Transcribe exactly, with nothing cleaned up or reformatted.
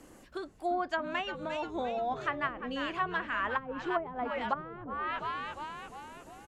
คือกูจะไม่โมโหขนาดนี้ถ้ามหาลัยช่วยอะไรกูบ้าง